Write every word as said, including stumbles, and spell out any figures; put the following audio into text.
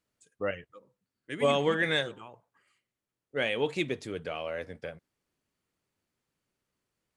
Right. So maybe well, we're gonna right. We'll keep it to a dollar. I think that.